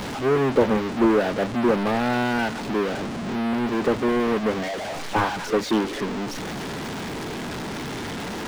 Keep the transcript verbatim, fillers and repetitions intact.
พูดตรงเบื่อแบบเบื่อมากเบื่อไม่รู้จะพูดยังไงแล้วปากจะฉีกถึง